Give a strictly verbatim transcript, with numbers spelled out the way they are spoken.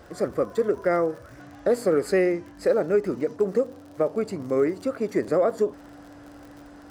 sản phẩm chất lượng cao, ét rờ xê sẽ là nơi thử nghiệm công thức và quy trình mới trước khi chuyển giao áp dụng.